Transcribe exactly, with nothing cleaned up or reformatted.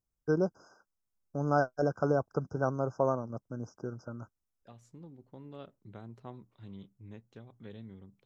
Söyle. Onunla alakalı yaptığım planları falan anlatmanı istiyorum senden. Aslında bu konuda ben tam hani net cevap veremiyorum.